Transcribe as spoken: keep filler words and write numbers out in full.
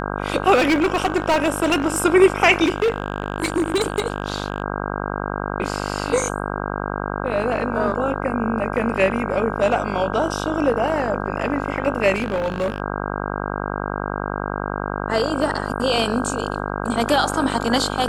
هبقى اجيب لكم حد بتاع غسالات بس سيبوني في حالي. لا الموضوع كان كان غريب قوي. فلا موضوع الشغل ده بنقابل فيه حاجات غريبة والله. حقيقي دي حقيقة يعني انت احنا كده اصلا ما حكيناش حاجة